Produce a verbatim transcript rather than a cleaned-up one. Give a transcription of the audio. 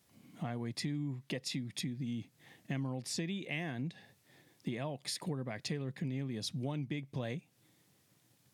Highway two gets you to the Emerald City, and the Elks quarterback Taylor Cornelius, one big play